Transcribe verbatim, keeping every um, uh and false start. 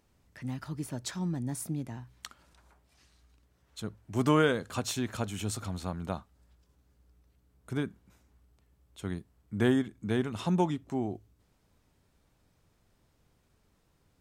그날 거기서 처음 만났습니다. 저 무도회 같이 가주셔서 감사합니다. 근데 저기 내일 내일은 한복 입고